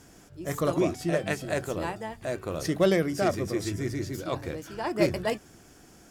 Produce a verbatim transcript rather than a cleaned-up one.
Eccola qui, sì, eh, eccola, eccola. Eccola. Sì, quella è in ritardo. Sì, sì, sì, sì, sì, sì, ok. Lei